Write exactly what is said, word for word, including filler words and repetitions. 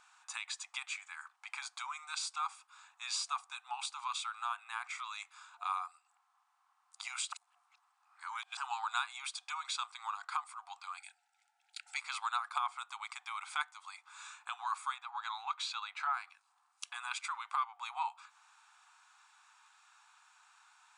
takes to get you there, because doing this stuff is stuff that most of us are not naturally um, used to. And while we're not used to doing something, we're not comfortable doing it because we're not confident that we can do it effectively, and we're afraid that we're going to look silly trying it. And that's true, we probably will.